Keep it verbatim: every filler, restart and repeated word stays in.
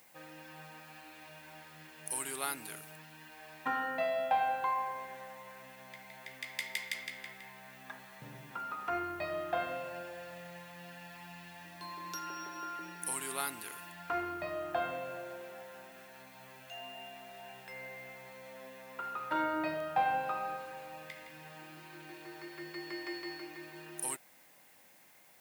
Oriolander. Oriolander.